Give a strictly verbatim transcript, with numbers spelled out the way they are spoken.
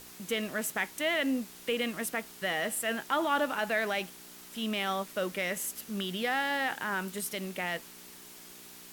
didn't respect it, and they didn't respect this, and a lot of other like female focused media um, just didn't get